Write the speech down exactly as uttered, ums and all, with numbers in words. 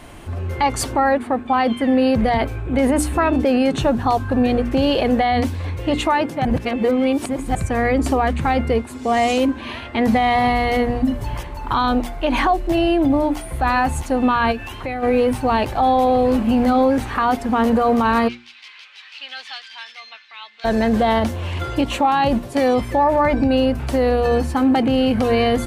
Expert replied to me that this is from the YouTube help community, and then he tried to understand the means concern, so I tried to explain, and then um, it helped me move fast to my queries, like, oh, he knows how to handle my he knows how to handle my problem, and then he tried to forward me to somebody who is